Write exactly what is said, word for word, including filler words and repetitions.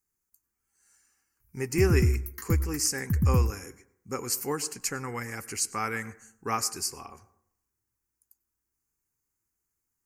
Midili quickly sank Oleg, but was forced to turn away after spotting Rostislav.